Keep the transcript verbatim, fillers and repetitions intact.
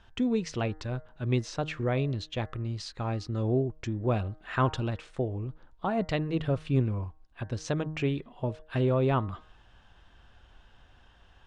Two weeks later, amid such rain as Japanese skies know all too well how to let fall, I attended her funeral at the cemetery of Aoyama.